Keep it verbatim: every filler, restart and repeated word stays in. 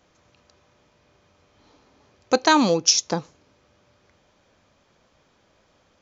потому что